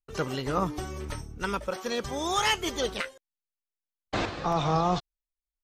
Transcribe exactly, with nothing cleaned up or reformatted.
நம்ம பிரச்சனையை பூரா தீர்த்து வைக்கலாம். ஆஹா,